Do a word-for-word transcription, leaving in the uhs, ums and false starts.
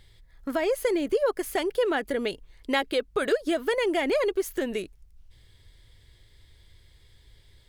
వయసనేది ఒక సంఖ్య మాత్రమే. నాకెప్పుడూ యవ్వనంగానే అనిపిస్తుంది.